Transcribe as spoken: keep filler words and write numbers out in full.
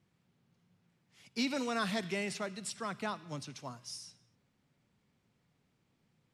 Even when I had games where I did strike out once or twice.